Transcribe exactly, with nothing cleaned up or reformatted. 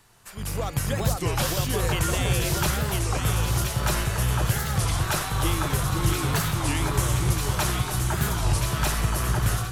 What's the motherfucking name? Yeah, yeah, yeah.